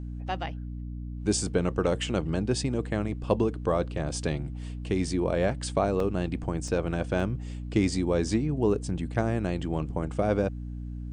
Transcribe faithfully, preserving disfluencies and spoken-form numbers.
Bye-bye. This has been a production of Mendocino County Public Broadcasting, K Z Y X, Philo ninety point seven F M, K Z Y Z, Willits and Ukiah ninety-one point five F M.